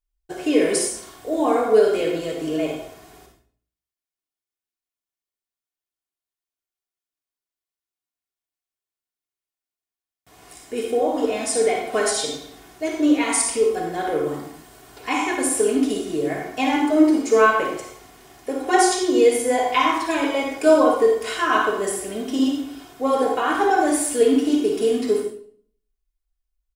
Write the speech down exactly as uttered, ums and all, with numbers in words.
appears, or will there be a delay? Before we answer that question, let me ask you another one. I have a slinky here and I'm going to drop it. The question is, uh, after I let go of the top of the slinky, will the bottom of the slinky begin to